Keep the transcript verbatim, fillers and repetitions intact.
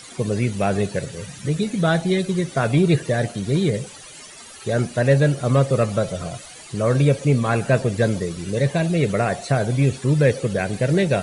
को मज़ीद वाज़े कर दे। देखिए कि बात यह है कि जो ताबीर इख्तियार की गई है कि अन तलदल अमत रब्बतहा, लौंडी अपनी मालका को जन्म देगी, मेरे ख्याल में ये बड़ा अच्छा अदबी उस्लूब है इसको बयान करने का।